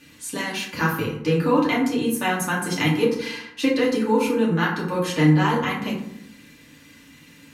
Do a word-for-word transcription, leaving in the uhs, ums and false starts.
slash Kaffee den Code M T I zweiundzwanzig eingibt, schickt euch die Hochschule Magdeburg-Stendal ein Päckchen